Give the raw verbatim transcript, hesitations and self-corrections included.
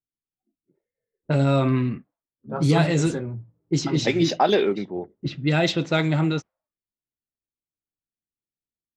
Ähm, ja, also ich, ich, eigentlich ich, alle irgendwo. Ich, ja, ich würde sagen, wir haben das